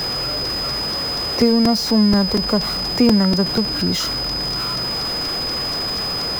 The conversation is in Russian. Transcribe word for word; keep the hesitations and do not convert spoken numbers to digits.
Ты у нас умная, только ты иногда тупишь.